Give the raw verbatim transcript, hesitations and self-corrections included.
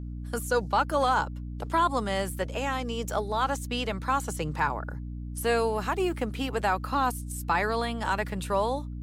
So buckle up. The problem is that A I needs a lot of speed and processing power. So how do you compete without costs spiraling out of control?